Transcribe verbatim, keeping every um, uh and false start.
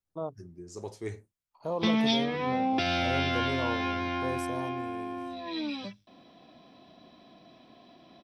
اه. اللي ظبط فيه. أي والله كانت أيام أيام جميلة وكويسة يعني.